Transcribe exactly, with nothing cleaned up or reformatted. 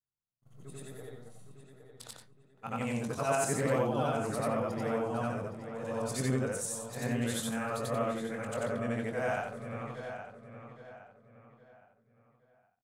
I mean, the classic way one is probably way one that they'll do that's ten years from now, so you're going to try to mimic that.